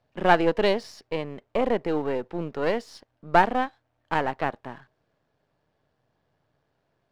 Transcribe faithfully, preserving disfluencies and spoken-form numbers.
Radio tres en rtv punto es barra a la carta.